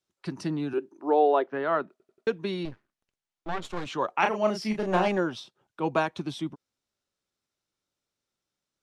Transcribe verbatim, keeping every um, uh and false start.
continue to roll like they are, could be, long story short, I don't want to see the Niners go back to the Super Bowl.